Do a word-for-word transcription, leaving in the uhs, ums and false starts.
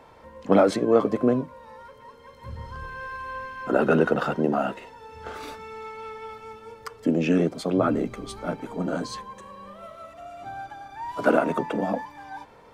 والعزيز وياخدك مني. على الأقل كان أخذني معاكي. تيجي جاي تصلى عليك واستقبلك وناسك. أدري عليك بتروحوا